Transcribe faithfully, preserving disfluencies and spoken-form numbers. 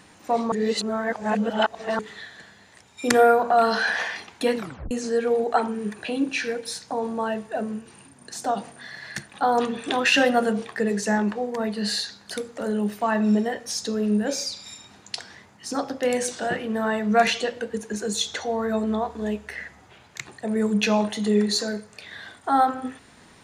from my listener, and you know, uh, get these little um paint strips on my um stuff. Um, I'll show you another good example. I just took a little five minutes doing this. It's not the best, but you know, I rushed it because it's a tutorial, not like a real job to do. So, um,